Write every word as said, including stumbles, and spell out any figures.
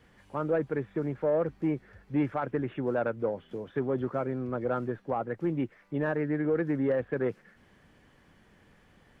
quando hai pressioni forti devi fartele scivolare addosso se vuoi giocare in una grande squadra, quindi in area di rigore devi essere